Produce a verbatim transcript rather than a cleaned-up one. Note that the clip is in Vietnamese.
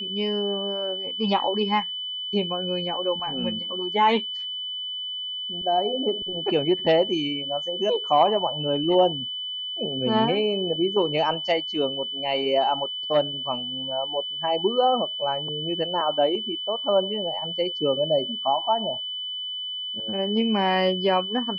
như đi nhậu đi ha, thì mọi người nhậu đồ mặn, mình Ừ. nhậu đồ chay. Đấy thì kiểu như thế thì nó sẽ rất khó cho mọi người luôn. Mình Đó. nghĩ ví dụ như ăn chay trường một ngày à, một tuần khoảng à, một hai bữa hoặc là như, như thế nào đấy thì tốt hơn, chứ lại ăn chay trường cái này thì khó quá nhỉ. Ờ, nhưng mà giờ nó thành